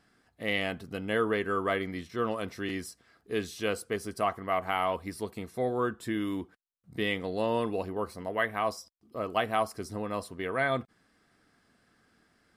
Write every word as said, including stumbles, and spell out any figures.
And the narrator writing these journal entries is just basically talking about how he's looking forward to being alone while he works on the White House uh, lighthouse because no one else will be around.